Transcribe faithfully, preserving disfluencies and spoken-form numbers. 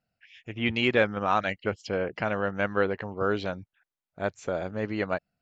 If you need a mnemonic just to kind of remember the conversion, that's uh, maybe you might.